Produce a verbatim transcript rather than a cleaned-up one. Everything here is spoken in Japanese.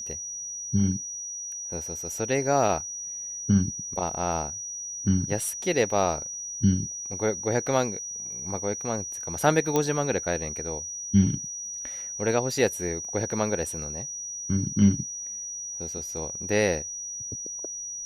て。うん。そうそうそう。それが、うん。まあ、うん。安ければうん。ごごひゃくまんぐ、まあごひゃくまんっていうか、まあさんびゃくごじゅうまんぐらい買えるんやけど、うん。俺が欲しいやつごひゃくまんぐらいするのね。うん。うん。そうそうそう。で、